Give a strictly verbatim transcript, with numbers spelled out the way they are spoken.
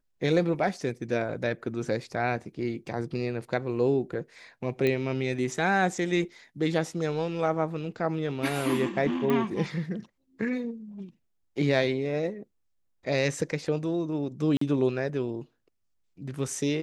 Eu lembro bastante da, da época dos restarts, que, que as meninas ficavam loucas. Uma prima minha disse, ah, se ele beijasse minha mão, não lavava nunca a minha mão, ia cair podre. E aí é, é essa questão do, do, do ídolo, né? Do, de você